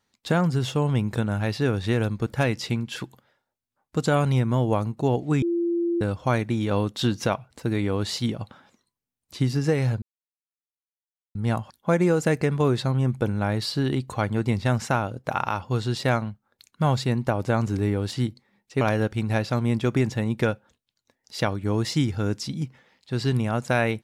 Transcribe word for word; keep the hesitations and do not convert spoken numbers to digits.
这样子说明可能还是有些人不太清楚，不知道你有没有玩过 Wii 的坏利欧制造这个游戏哦。其实这也很妙，坏利欧在 Game Boy 上面本来是一款有点像萨尔达、啊、或是像冒险岛这样子的游戏，接下来的平台上面就变成一个小游戏合集，就是你要在